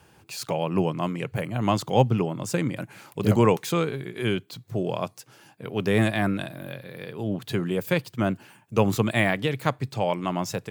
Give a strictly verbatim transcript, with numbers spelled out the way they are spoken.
ska låna mer pengar. Man ska belåna sig mer. Och det ja. går också ut på att, och det är en oturlig effekt, men de som äger kapital när man sätter